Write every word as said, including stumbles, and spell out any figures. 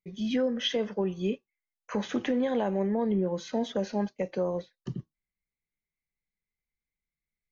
Guillaume Chevrollier, pour soutenir l'amendement numéro cent soixante-quatorze.